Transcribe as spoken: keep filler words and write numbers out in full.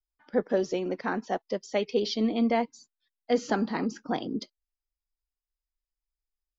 proposing the concept of citation index, as sometimes claimed.